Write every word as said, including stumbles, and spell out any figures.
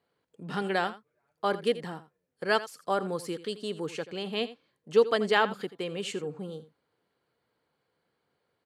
بھنگڑا اور گدھا رقص اور موسیقی کی وہ شکلیں ہیں جو پنجاب خطے میں شروع ہوئیں۔